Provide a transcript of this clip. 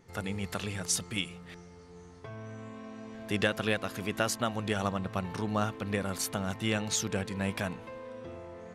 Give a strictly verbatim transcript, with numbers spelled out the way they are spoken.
Hutan ini terlihat sepi. Tidak terlihat aktivitas, namun di halaman depan rumah bendera setengah tiang sudah dinaikkan.